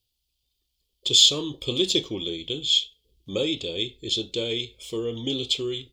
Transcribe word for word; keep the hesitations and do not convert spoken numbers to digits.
To some political leaders, May Day is a day for a military